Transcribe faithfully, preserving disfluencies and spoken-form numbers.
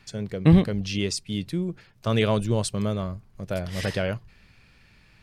comme, mm-hmm. comme G S P et tout. T'en es rendu en ce moment dans, dans, ta, dans ta carrière?